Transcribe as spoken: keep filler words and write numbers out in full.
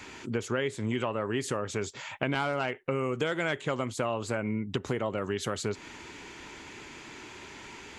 this race and use all their resources. And now they're like, oh, they're going to kill themselves and deplete all their resources.